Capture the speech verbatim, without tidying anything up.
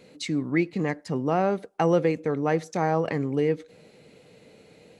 to reconnect to love, elevate their lifestyle, and live